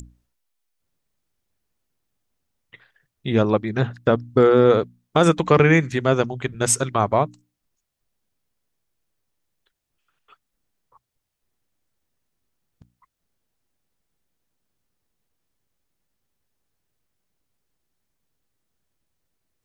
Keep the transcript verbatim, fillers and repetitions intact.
يلا بينا. طب آه، ماذا تقررين، في ماذا ممكن نسأل مع بعض؟